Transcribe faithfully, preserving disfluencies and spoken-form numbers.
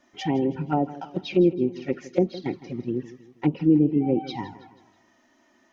Training provides opportunities for extension activities and community reach out.